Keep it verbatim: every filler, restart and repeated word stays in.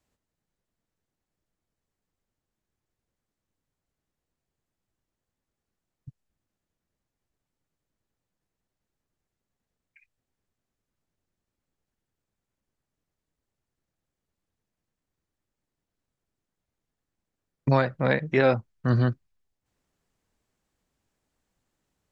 Ouais, ouais, yeah. Mhm.